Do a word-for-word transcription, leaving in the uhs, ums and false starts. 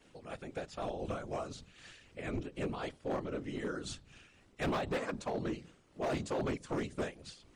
I think that's how old I was. And in my formative years, and my dad told me, well, he told me three things.